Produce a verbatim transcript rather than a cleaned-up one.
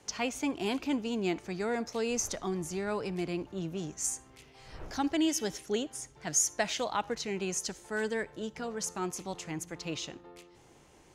enticing and convenient for your employees to own zero-emitting E Vs. Companies with fleets have special opportunities to further eco-responsible transportation.